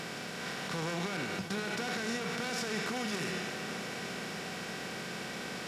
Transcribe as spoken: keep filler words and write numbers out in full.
Kwa sababu gani? Tunataka hiyo pesa ikuje